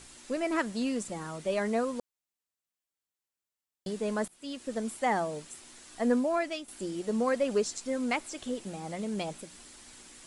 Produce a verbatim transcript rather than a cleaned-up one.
Women have views now. They are no longer. They must see for themselves. And the more they see, the more they wish to domesticate man and emancipate.